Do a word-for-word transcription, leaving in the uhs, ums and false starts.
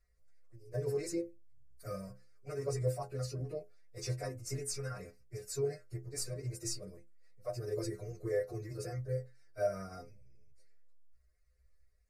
Quindi Danilo Foresi, uh, una delle cose che ho fatto in assoluto è cercare di selezionare persone che potessero avere i miei stessi valori. Infatti una delle cose che comunque condivido sempre, uh,